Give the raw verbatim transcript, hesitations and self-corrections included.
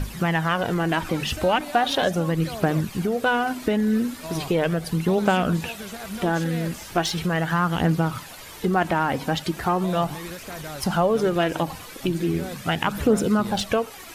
meine Haare immer nach dem Sport wasche, also wenn ich beim Yoga bin, also ich gehe ja immer zum Yoga und dann wasche ich meine Haare einfach immer da. Ich wasche die kaum noch zu Hause, weil auch irgendwie mein Abfluss immer verstopft.